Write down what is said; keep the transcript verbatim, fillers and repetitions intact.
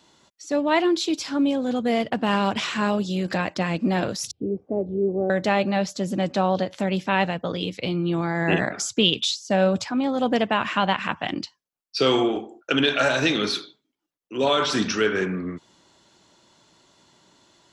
So why don't you tell me a little bit about how you got diagnosed? You said you were diagnosed as an adult at thirty-five, I believe, in your yeah. speech. So tell me a little bit about how that happened. So, I mean, I think it was largely driven